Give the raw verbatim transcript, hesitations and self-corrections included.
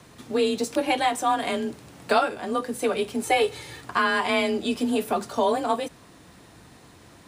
we just put headlamps on and go and look and see what you can see. Uh, and you can hear frogs calling, obviously.